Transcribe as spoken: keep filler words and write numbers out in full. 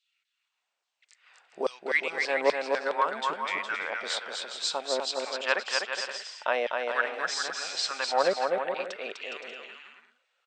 Well, greetings and welcome everyone to another episode of Sunrise Apologetics. I am recording this Sunday morning, eight eight eight.